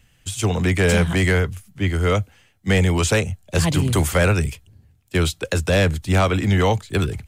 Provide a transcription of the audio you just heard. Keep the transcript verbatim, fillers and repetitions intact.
stationer, vi kan, ja. vi kan, vi kan høre. Men i U S A, altså du, du fatter det ikke. Det er jo, altså der er, de har vel i New York, jeg ved ikke,